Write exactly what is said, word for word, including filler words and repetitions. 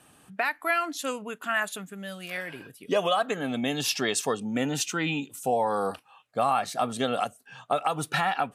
background, so we kind of have some familiarity with you. Yeah, well, I've been in the ministry, as far as ministry, for, gosh, I was gonna, I, I was, pa